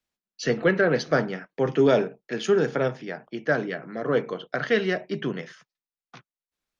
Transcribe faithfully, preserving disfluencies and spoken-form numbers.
Se encuentra en España, Portugal, el sur de Francia, Italia, Marruecos, Argelia y Túnez.